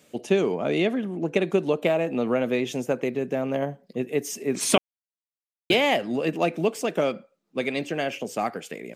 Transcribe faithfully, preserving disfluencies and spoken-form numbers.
too. I mean, you ever get a good look at it and the renovations that they did down there? It, it's it's so- yeah, it like looks like a like an international soccer stadium.